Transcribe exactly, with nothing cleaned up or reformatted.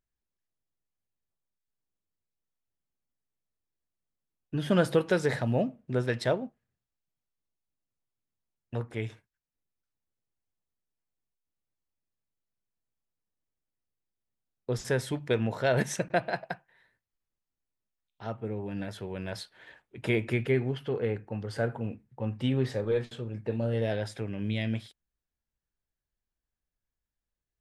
¿No son las tortas de jamón, las del Chavo? Ok. O sea, súper mojadas. Ah, pero buenazo, buenazo. Qué, qué, qué gusto eh, conversar con, contigo y saber sobre el tema de la gastronomía mexicana.